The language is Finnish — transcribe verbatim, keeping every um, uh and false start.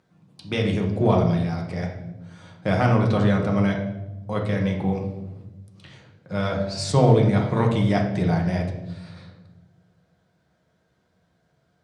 Baby Hugh kuoleman jälkeen. Ja hän oli tosiaan tämmönen oikein niinku äh, soulin ja rockin jättiläinen.